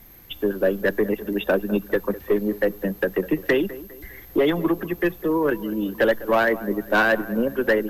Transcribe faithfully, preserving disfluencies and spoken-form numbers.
da independência dos Estados Unidos, que aconteceu em mil setecentos e setenta e seis, e aí um grupo de pessoas, de intelectuais, militares, membros da elite